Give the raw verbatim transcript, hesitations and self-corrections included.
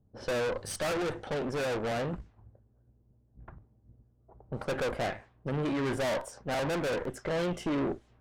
So start with zero point zero one and click OK. Then you get your results. Now remember, it's going to